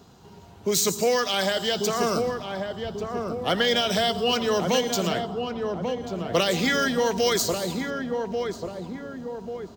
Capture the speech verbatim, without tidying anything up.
whose support I have yet to earn. I have yet to earn. I may not have won your vote tonight, but I hear your voice. But I hear your voice. But I hear your voice.